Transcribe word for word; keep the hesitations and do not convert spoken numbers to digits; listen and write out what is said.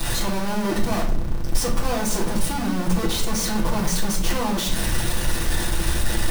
Channeling looked up, surprised at the feeling with which this request was charged.